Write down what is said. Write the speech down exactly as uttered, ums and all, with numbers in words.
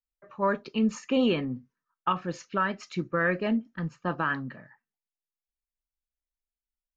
Airport in Skien offers flights to Bergen and Stavanger.